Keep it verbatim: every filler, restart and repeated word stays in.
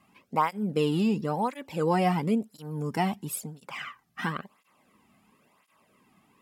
난 매일 영어를 배워야 하는 임무가 있습니다. 하.